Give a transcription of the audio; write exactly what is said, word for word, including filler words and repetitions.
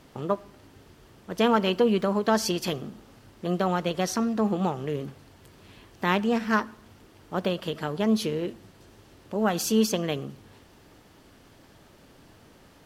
忙碌，或者我哋都遇到好多事情，令到我哋嘅心都好忙亂。但喺呢一刻，我哋祈求恩主保惠師聖靈